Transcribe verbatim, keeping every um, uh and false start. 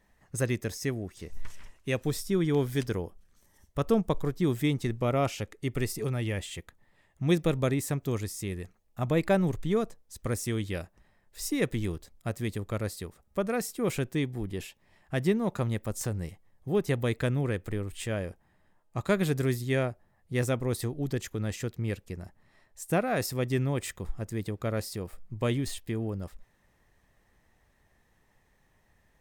за литр севухи и опустил его в ведро. Потом покрутил вентиль барашек и присел на ящик. Мы с Барбарисом тоже сели. «А Байконур пьет?» – спросил я. «Все пьют», – ответил Карасев. «Подрастешь, и ты будешь. Одиноко мне, пацаны. Вот я Байконура и приручаю». «А как же друзья?» – я забросил удочку насчет Меркина. «Стараюсь в одиночку», – ответил Карасев. «Боюсь шпионов».